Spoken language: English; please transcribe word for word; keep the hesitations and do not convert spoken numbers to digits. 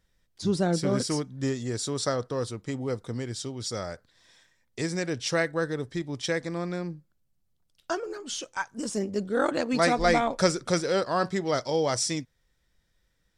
Suicidal so thoughts? The, the, yeah, suicidal thoughts, or people who have committed suicide. Isn't it a track record of people checking on them? I mean, I'm sure. I, listen, the girl that we like, talk like, about. Because because aren't people like, oh, I seen.